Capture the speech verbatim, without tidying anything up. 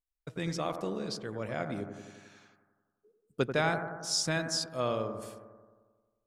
things off the list or what have you. But that sense of